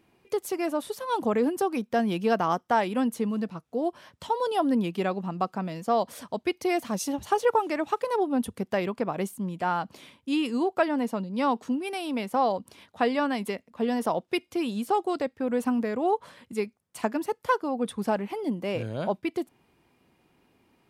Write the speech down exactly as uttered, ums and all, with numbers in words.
측에서 수상한 거래 흔적이 있다는 얘기가 나왔다 이런 질문을 받고 터무니없는 얘기라고 반박하면서 업비트의 다시 사실관계를 확인해보면 좋겠다 이렇게 말했습니다. 이 의혹 관련해서는요, 국민의힘에서 관련한 이제 관련해서 업비트 이서구 대표를 상대로 이제 자금 세탁 의혹을 조사를 했는데 네. 업비트